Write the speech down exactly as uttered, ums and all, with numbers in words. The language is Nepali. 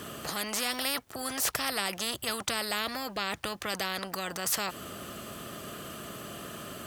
भन्ज्याङले पुन्चका लागि एउटा लामो बाटो प्रदान गर्दछ।